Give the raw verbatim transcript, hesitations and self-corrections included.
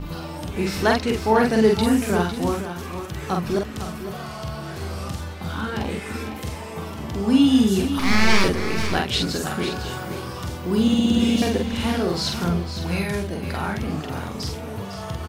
reflected forth in a dewdrop or a blip. I, we are the reflections of creation. We are the petals from where the garden dwells.